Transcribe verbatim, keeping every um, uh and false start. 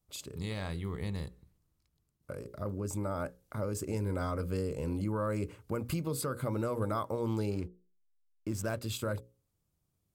watched it. Yeah, you were in it. I, I was not. I was in and out of it, and you were already. When people start coming over, not only is that distract